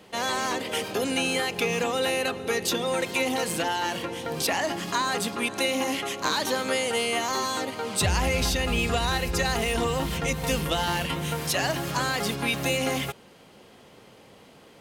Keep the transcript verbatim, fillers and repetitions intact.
दुनिया के रोले रप्पे छोड़ के हजार, चल आज पीते हैं आजा मेरे यार। चाहे शनिवार चाहे हो इतवार, चल आज पीते हैं।